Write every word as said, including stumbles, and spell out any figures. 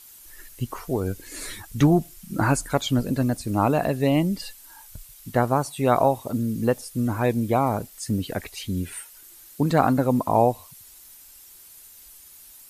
Wie cool. Du hast gerade schon das Internationale erwähnt. Da warst du ja auch im letzten halben Jahr ziemlich aktiv. Unter anderem auch